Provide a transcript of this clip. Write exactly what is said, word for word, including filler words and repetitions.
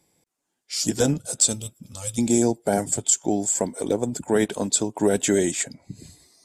She then attended Nightingale Bamford School from eleventh grade until graduation.